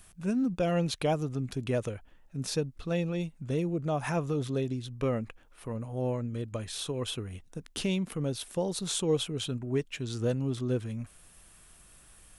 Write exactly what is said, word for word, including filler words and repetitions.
Then the barons gathered them together, and said plainly they would not have those ladies burnt for an horn made by sorcery, that came from as false a sorceress and witch as then was living.